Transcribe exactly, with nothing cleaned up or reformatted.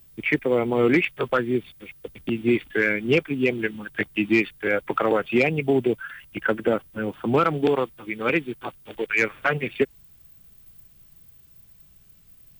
учитывая мою личную позицию, что такие действия неприемлемы, такие действия покрывать я не буду. И когда становился мэром города в январе две тысячи девятнадцатого года, я заранее все